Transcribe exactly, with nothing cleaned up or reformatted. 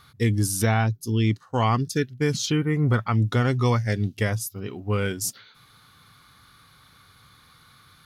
exactly prompted this shooting, but I'm gonna go ahead and guess that it was